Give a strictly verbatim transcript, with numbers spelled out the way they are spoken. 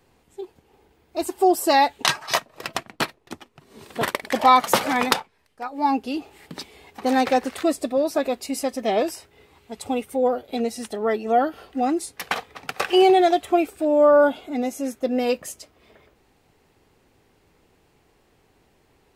See? It's a full set. The, the box kind of got wonky. Then I got the twistables. I got two sets of those. A twenty-four, and this is the regular ones. And another twenty-four, and this is the mixed.